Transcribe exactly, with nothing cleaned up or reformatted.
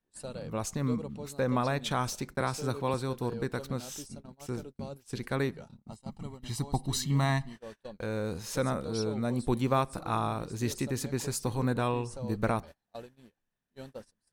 vlastně z té malé části, která se zachovala z jeho tvorby, tak jsme se, si říkali, že se pokusíme se na, na ní podívat a zjistit, jestli by se z toho nedal vybrat